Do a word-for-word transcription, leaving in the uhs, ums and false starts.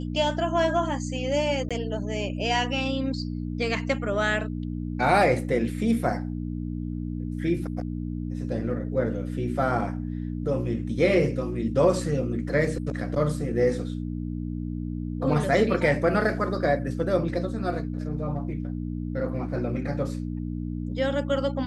¿Qué otros juegos así de, de los de E A Games llegaste a probar? Ah, este, el FIFA. El FIFA. Ese también lo recuerdo. El FIFA dos mil diez, dos mil doce, dos mil trece, dos mil catorce, de esos. Como Uy, hasta los ahí, porque FIFA. después no recuerdo que después de dos mil catorce no recuerdo que jugaba más FIFA. Pero como hasta el dos mil catorce. Yo recuerdo como